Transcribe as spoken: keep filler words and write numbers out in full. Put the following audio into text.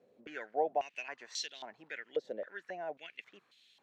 be a robot that I just sit on, and he better listen to everything I want. If he